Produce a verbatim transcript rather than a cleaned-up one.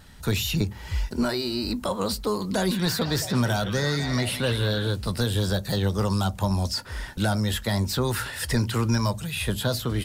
kości. No i, i po prostu daliśmy sobie z tym radę i myślę, że, że to też jest jakaś ogromna pomoc dla mieszkańców w tym trudnym okresie czasu.